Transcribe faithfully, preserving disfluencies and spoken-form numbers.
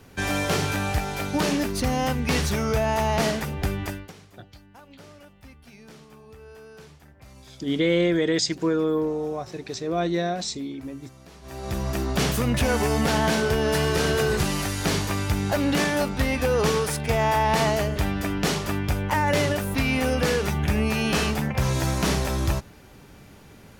When the time gets right. Iré, veré si puedo hacer que se vaya, si me dice. From trouble, my love, under a big old sky, out in a field of green.